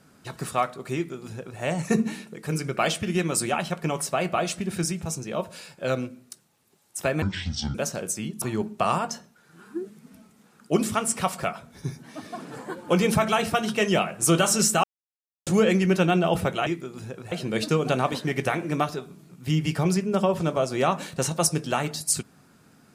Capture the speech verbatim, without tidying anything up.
Ich habe gefragt, okay, hä? Können Sie mir Beispiele geben? Also ja, ich habe genau zwei Beispiele für Sie, passen Sie auf. Ähm, zwei Menschen sind besser als Sie. Mario Barth und Franz Kafka. Und den Vergleich fand ich genial. So, das ist da irgendwie miteinander auch vergleichen möchte. Und dann habe ich mir Gedanken gemacht, wie, wie kommen Sie denn darauf? Und dann war so, ja, das hat was mit Leid zu tun.